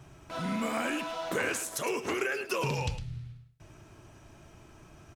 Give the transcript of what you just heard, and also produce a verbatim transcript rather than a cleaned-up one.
マイベストフレンド。